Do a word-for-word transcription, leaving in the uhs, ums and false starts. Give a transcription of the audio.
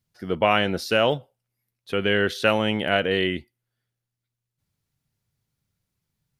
the buy and the sell. So they're selling at a